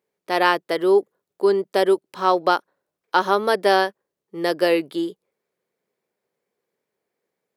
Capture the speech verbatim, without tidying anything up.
ꯇꯔꯥꯇꯔꯨꯛ ꯀꯨꯟꯇꯔꯨꯛ ꯐꯥꯎꯕ ꯑꯍꯃꯗꯅꯒꯔꯒꯤ